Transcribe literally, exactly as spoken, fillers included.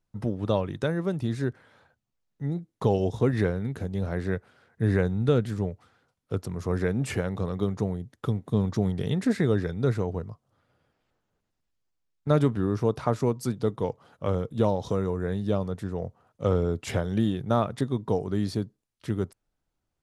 不无道理。但是问题是，你狗和人肯定还是人的这种，呃，怎么说，人权可能更重一更更重一点，因为这是一个人的社会嘛。那就比如说，他说自己的狗，呃，要和有人一样的这种呃权利，那这个狗的一些这个